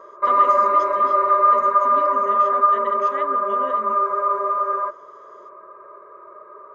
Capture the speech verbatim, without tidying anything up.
Aber es ist wichtig, dass die Zivilgesellschaft eine entscheidende Rolle in